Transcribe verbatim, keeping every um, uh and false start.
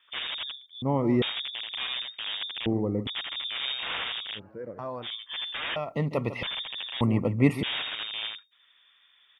نوع ايه ولا انت ايه رايك؟ اه ولا انت بتحب يبقى كبير في